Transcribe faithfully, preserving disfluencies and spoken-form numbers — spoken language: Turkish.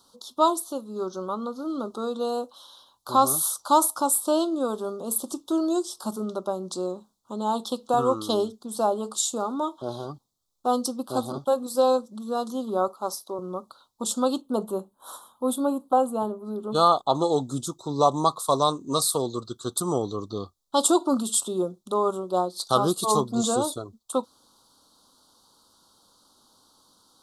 Kibar seviyorum, anladın mı? Böyle Hı hı. kas kas kas sevmiyorum. Estetik durmuyor ki kadında bence. Hani erkekler Hımm. okey, güzel, yakışıyor ama Hı hı. bence bir Hı hı. kadında güzel güzel değil ya kaslı olmak. Hoşuma gitmedi. Hoşuma gitmez yani bu durum. Ya ama o gücü kullanmak falan nasıl olurdu? Kötü mü olurdu? Ha, çok mu güçlüyüm? Doğru gerçi Tabii ki kaslı çok olunca güçlüsün. çok